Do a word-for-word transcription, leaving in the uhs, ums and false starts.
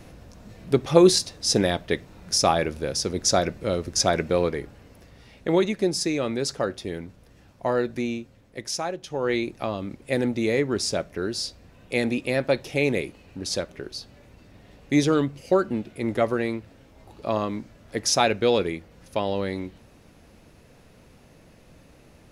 the postsynaptic side of this, of, excita of excitability. And what you can see on this cartoon are the excitatory um, N M D A receptors and the AMPA kainate receptors. These are important in governing um, excitability following